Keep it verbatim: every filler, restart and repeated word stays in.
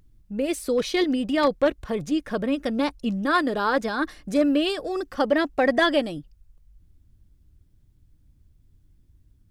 में social media उप्पर फर्जी खबरें कन्नै इन्ना नराज आं जे में हून खबरां पढ़दा गै नेईं।